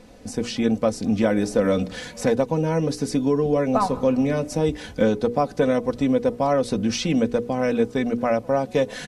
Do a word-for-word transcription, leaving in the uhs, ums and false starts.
se fshien pas ngjarjes së rënd. Sa i takon armës të siguruar nga Sokol Mjacaj, të paktën raportimet e para ose dyshimet e para, le të themi paraprake,